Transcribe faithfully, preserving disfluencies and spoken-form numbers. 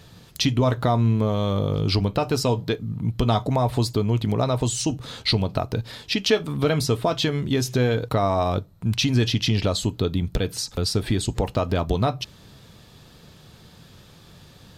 ci doar cam uh, jumătate sau de, până acum a fost, în ultimul an a fost sub jumătate. Și ce vrem să facem este ca cincizeci și cinci la sută din preț să fie suportat de abonat.